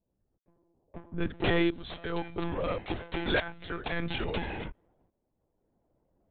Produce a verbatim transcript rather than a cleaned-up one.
The day was filled with love, laughter, and joy.